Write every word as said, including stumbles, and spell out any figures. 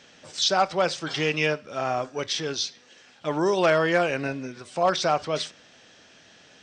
Southwest Virginia, uh, which is a rural area, and in the far southwest